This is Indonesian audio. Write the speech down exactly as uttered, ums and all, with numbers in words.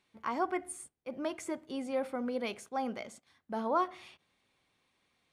I hope it's it makes it easier for me to explain this, bahwa